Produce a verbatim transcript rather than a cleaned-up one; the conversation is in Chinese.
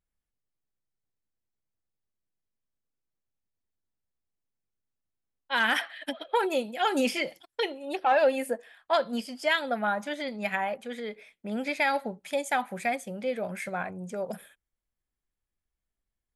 啊，哦，你哦，你是你好有意思。哦，你是这样的吗？就是你还就是明知山有虎，偏向虎山行这种是吧？你就